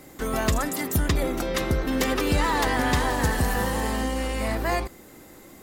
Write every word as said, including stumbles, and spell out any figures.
I want you today, maybe I